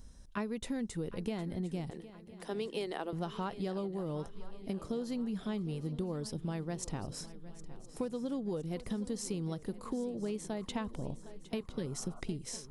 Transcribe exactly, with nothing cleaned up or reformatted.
I returned to it again and again, coming in out of the hot yellow world and closing behind me the doors of my rest house. For the little wood had come to seem like a cool wayside chapel, a place of peace.